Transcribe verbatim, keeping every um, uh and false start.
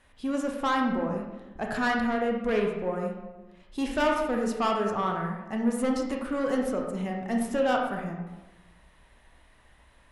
He was a fine boy, a kind-hearted, brave boy. He felt for his father's honor, and resented the cruel insult to him, and stood up for him.